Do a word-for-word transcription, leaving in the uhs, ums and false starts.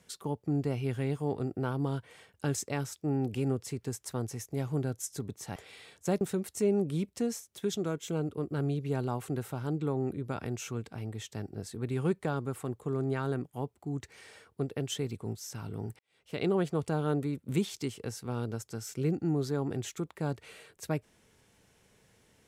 Gruppen der Herero und Nama als ersten Genozid des zwanzigsten Jahrhunderts zu bezeichnen. Seit fünfzehn gibt es zwischen Deutschland und Namibia laufende Verhandlungen über ein Schuldeingeständnis, über die Rückgabe von kolonialem Raubgut und Entschädigungszahlungen. Ich erinnere mich noch daran, wie wichtig es war, dass das Lindenmuseum in Stuttgart zwei